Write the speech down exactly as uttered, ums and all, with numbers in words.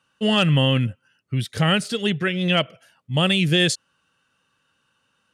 Juan Mon, who's constantly bringing up money this,